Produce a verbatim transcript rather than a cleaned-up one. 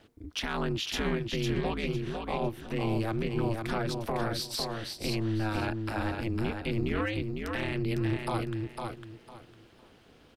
challenge to the logging of the uh, mid-north coast forests in uh, uh, in in Newry and in Oak.